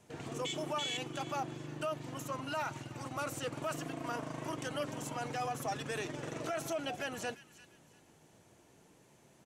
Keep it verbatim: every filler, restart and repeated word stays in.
Son pouvoir est incapable. Donc nous sommes là pour marcher pacifiquement pour que notre Ousmane Gawal soit libéré. Personne ne peut nous aider.